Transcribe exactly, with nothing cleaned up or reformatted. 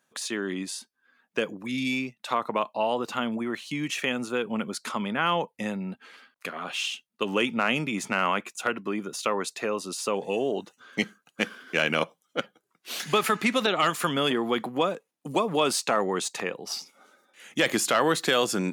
series that we talk about all the time. We were huge fans of it when it was coming out in, gosh, the late nineties now. Like, it's hard to believe that Star Wars Tales is so old. Yeah, I know. But for people that aren't familiar, like what what was Star Wars Tales? Yeah, because Star Wars Tales and